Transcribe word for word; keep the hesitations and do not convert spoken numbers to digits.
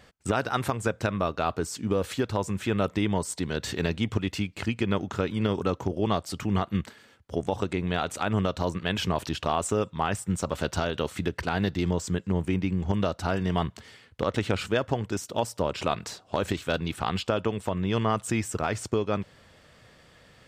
Seit Anfang September gab es über viertausendvierhundert Demos, die mit Energiepolitik, Krieg in der Ukraine oder Corona zu tun hatten. Pro Woche gingen mehr als hunderttausend Menschen auf die Straße, meistens aber verteilt auf viele kleine Demos mit nur wenigen hundert Teilnehmern. Deutlicher Schwerpunkt ist Ostdeutschland. Häufig werden die Veranstaltungen von Neonazis, Reichsbürgern